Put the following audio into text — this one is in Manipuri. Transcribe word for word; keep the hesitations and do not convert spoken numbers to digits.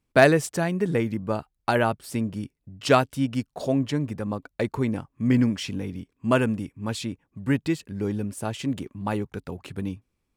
ꯄꯦꯂꯦꯁꯇꯥꯏꯟꯗ ꯂꯩꯔꯤꯕ ꯑꯔꯥꯕꯁꯤꯡꯒꯤ ꯖꯥꯇꯤꯒꯤ ꯈꯣꯡꯖꯪꯒꯤꯗꯃꯛ ꯑꯩꯈꯣꯏꯅ ꯃꯤꯅꯨꯡꯁꯤ ꯂꯩꯔꯤ ꯃꯔꯝꯗꯤ ꯃꯁꯤ ꯕ꯭ꯔꯤꯇꯤꯁ ꯂꯣꯏꯂꯝ ꯁꯥꯁꯟꯒꯤ ꯃꯥꯌꯣꯛꯇ ꯇꯧꯈꯤꯕꯅꯤ꯫